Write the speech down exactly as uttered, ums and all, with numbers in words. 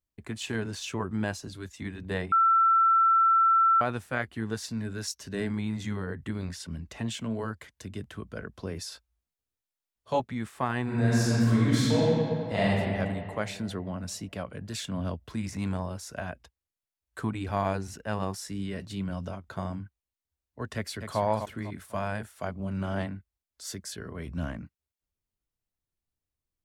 I could share this short message with you today. By the fact you're listening to this today means you are doing some intentional work to get to a better place. Hope you find this info useful, and if you have any questions or want to seek out additional help, please email us at cody haas l l c at gmail dot com or text or call three eight five, five one nine, six zero eight nine.